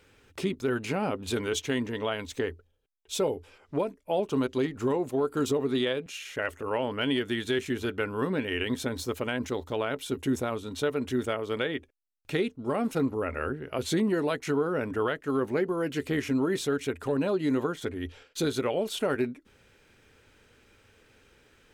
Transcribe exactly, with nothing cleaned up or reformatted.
keep their jobs in this changing landscape. So, what ultimately drove workers over the edge? After all, many of these issues had been ruminating since the financial collapse of two thousand seven to two thousand eight. Kate Bronfenbrenner, a senior lecturer and director of labor education research at Cornell University, says it all started